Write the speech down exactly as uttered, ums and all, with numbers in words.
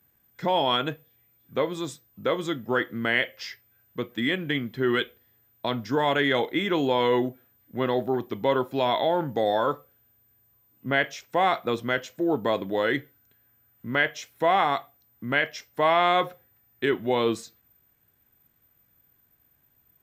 Khan, that was a, that was a great match, but the ending to it, Andrade El Idolo went over with the butterfly armbar. Match five, that was match four, by the way. Match five, match five, it was